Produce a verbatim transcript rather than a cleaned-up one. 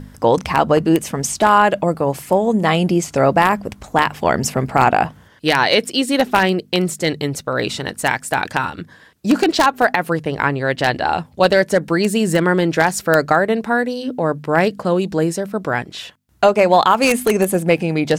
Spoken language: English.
gold cowboy boots from Staud, or go full nineties throwback with platforms from Prada. Yeah, it's easy to find instant inspiration at Saks dot com. You can shop for everything on your agenda, whether it's a breezy Zimmermann dress for a garden party or a bright Chloe blazer for brunch. Okay, well, obviously this is making me just